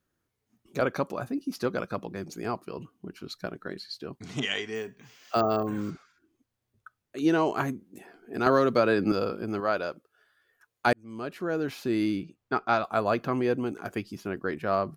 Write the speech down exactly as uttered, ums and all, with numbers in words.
Got a couple. I think he still got a couple games in the outfield, which was kind of crazy still. Yeah, he did. Um, you know, I and I wrote about it in the in the write up. I'd much rather see. I, I like Tommy Edman. I think he's done a great job.